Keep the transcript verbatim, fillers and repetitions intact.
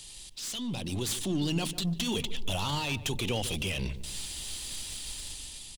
Somebody was fool enough to do it, but I took it off again.